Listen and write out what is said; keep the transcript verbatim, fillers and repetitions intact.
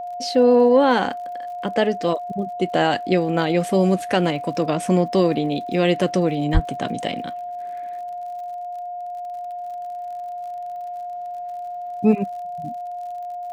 最初は当たるとは思ってたような予想もつかないことがその通りに、言われた通りになってたみたいな。うん。